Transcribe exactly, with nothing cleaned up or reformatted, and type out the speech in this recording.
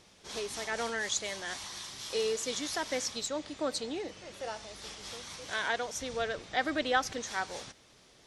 Okay, it's like I don't understand that. Et c'est juste la persécution qui continue. C'est la persécution. I don't see what it, everybody else can travel.